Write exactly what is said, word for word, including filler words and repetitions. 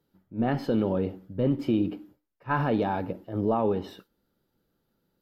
Massasoit, Bentinck, Cahayag and Lawis.